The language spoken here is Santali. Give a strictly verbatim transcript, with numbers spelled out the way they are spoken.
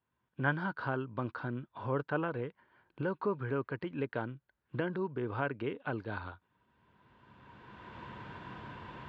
ᱱᱟᱱᱦᱟ ᱠᱷᱟᱞ ᱵᱟᱝᱠᱷᱟᱱ ᱦᱚᱲ ᱛᱟᱞᱟᱨᱮ ᱞᱟᱹᱣᱠᱟᱹ ᱵᱷᱤᱲᱟᱹᱣ ᱠᱟᱹᱴᱤᱡ ᱞᱮᱠᱟᱱ ᱰᱟᱸᱰᱩ ᱵᱮᱣᱦᱟᱨ ᱜᱮ ᱟᱞᱜᱟᱦᱟ ᱾